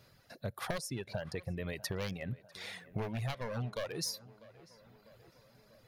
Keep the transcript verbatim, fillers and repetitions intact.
across the Atlantic and the Mediterranean, where we have our own goddess,